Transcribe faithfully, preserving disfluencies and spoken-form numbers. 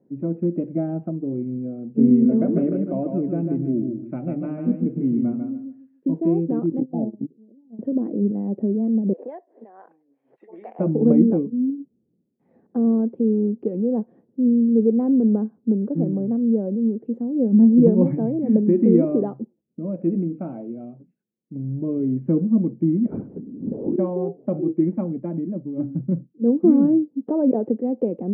Thì cho chơi tẹt ga xong rồi vì ừ, là các bé vẫn có thời gian để ngủ, sáng ngày mai được nghỉ mà. Chính ok, xác đó, đây là thứ bảy là thời gian mà đẹp nhất đó. Tầm mấy giờ? Ờ, thì kiểu như là người Việt Nam mình mà mình có thể ừ. mời năm giờ nhưng nhiều khi sáu giờ mấy giờ mới tới là mình thì, uh, chủ động. Đúng rồi, thế thì mình phải uh, mời sớm hơn một tí nhỉ? Cho tầm một tiếng sau người ta đến là vừa. Đúng rồi, có bao giờ thực ra kể cả